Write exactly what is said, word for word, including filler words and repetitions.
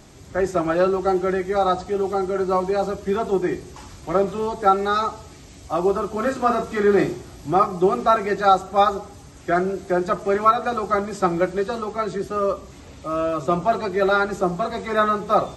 काही समाजाच्या लोकांकडे किंवा राजकीय लोकांकडे जाऊ दे असं फिरत होते, परंतु त्यांना अगोदर कोणीच मदत केली नाही। मग दोन तारखेच्या आसपास त्यांच्या परिवारातल्या लोकांनी संघटनेच्या लोकांशी संपर्क केला आणि संपर्क केल्यानंतर